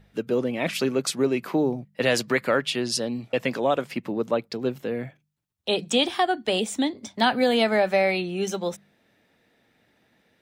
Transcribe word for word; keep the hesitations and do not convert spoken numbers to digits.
The building actually looks really cool. It has brick arches, and I think a lot of people would like to live there. It did have a basement, not really ever a very usable